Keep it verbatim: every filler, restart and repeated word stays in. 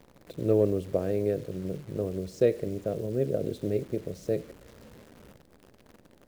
So no one was buying it, and no one was sick, and he thought, well, maybe I'll just make people sick